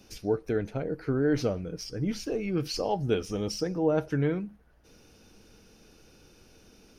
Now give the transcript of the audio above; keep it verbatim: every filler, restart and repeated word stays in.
worked their entire careers on this, and you say you have solved this in a single afternoon?